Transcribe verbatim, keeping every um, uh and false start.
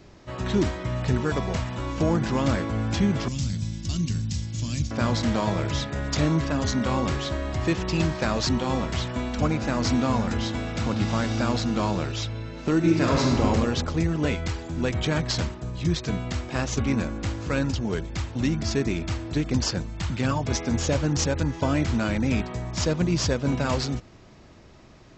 Coupe, convertible, four drive, two drive, under five thousand dollars, ten thousand dollars, fifteen thousand dollars, twenty thousand dollars, twenty-five thousand dollars, thirty thousand dollars. Clear Lake, Lake Jackson, Houston, Pasadena, Friendswood, League City, Dickinson, Galveston. Seven seven five nine eight, seven seven thousand.